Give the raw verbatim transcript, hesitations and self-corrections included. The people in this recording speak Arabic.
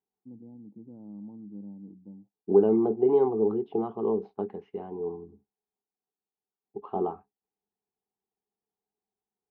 يعمل يعني كده منظر يعني قدامه. ولمّا الدنيا ما ضبطتش معاه خلاص فكس يعني و وخَلع.